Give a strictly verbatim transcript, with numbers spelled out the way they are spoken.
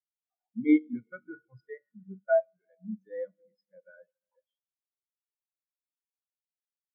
Mais le peuple français ne veut pas de la misère, de l'esclavage, de la chine.